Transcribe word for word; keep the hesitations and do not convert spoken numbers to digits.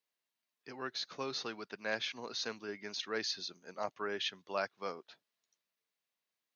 It works closely with the National Assembly Against Racism and Operation Black Vote.